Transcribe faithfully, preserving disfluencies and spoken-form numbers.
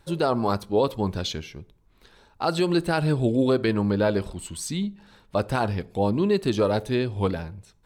او در مطبوعات منتشر شد، از جمله طرح حقوق بین‌الملل خصوصی و طرح قانون تجارت هلند.